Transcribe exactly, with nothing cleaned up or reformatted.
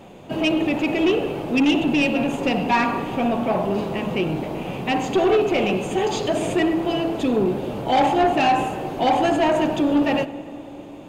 Think critically, we need to be able to step back from a problem and think. And storytelling, such a simple tool, offers us, offers us a tool that is